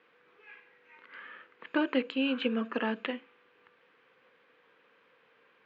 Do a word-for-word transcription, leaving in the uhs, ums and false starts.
кто такие демократы